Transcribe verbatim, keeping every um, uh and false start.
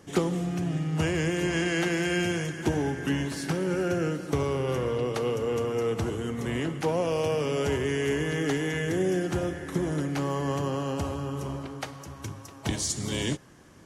तुम में को भी सरकार निभाए रखना इसने